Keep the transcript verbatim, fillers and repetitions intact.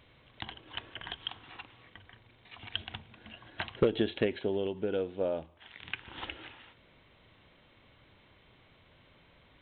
So it just takes a little bit of uh,